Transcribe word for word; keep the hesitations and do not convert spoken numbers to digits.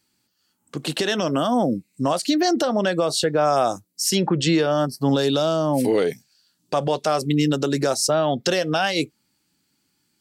Porque, querendo ou não, nós que inventamos o negócio de chegar cinco dias antes de um leilão. Foi. Pra botar as meninas da ligação, treinar e